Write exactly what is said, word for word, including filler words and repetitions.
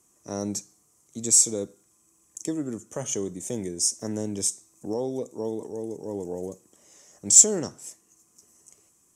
and you just sort of give it a bit of pressure with your fingers, and then just roll it, roll it, roll it, roll it, roll it, and sure enough,